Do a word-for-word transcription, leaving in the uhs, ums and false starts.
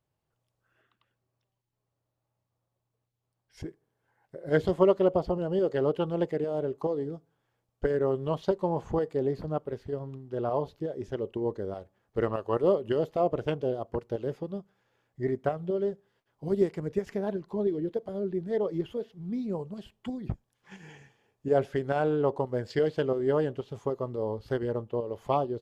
Sí, eso fue lo que le pasó a mi amigo, que el otro no le quería dar el código, pero no sé cómo fue que le hizo una presión de la hostia y se lo tuvo que dar. Pero me acuerdo, yo estaba presente a- por teléfono gritándole, oye, que me tienes que dar el código, yo te he pagado el dinero y eso es mío, no es tuyo. Y al final lo convenció y se lo dio y entonces fue cuando se vieron todos los fallos